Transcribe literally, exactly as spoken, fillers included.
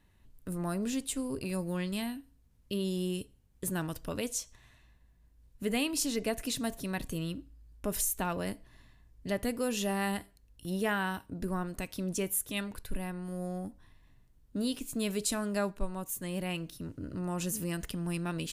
w moim życiu i ogólnie i znam odpowiedź. Wydaje mi się, że Gadki Szmatki Martini powstały dlatego, że ja byłam takim dzieckiem, któremu nikt nie wyciągał pomocnej ręki, może z wyjątkiem mojej mamy